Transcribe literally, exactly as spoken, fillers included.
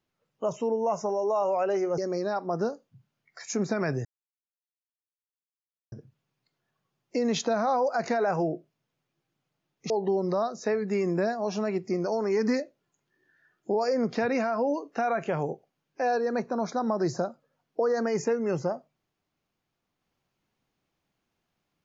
Resulullah sallallahu aleyhi ve sellem yemeği ne yapmadı? Küçümsemedi. İn iştehahu ekelehu. Olduğunda, sevdiğinde, hoşuna gittiğinde onu yedi. Ve in kerihahu terakehu. Eğer yemekten hoşlanmadıysa, o yemeği sevmiyorsa,